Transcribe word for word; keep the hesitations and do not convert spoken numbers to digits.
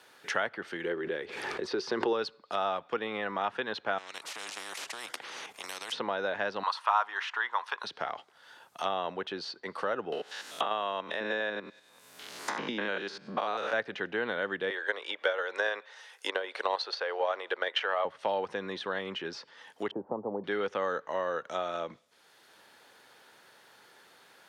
Track your food every day. It's as simple as uh, putting in a MyFitnessPal and it shows you your streak. You know, there's somebody that has almost five-year streak on FitnessPal, um, which is incredible. Um, and then, you know, just by the fact that you're doing it every day, you're going to eat better. And then, you know, you can also say, well, I need to make sure I fall within these ranges, which is something we do with our, our um,